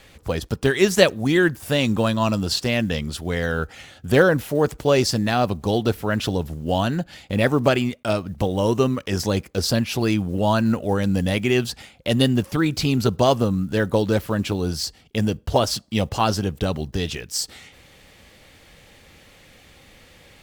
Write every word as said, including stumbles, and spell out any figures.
place. But there is that weird thing going on in the standings where they're in fourth place and now have a goal differential of one, and everybody uh, below them is like essentially one or in the negatives, and then the three teams above them, their goal differential is in the plus, you know, positive double digits.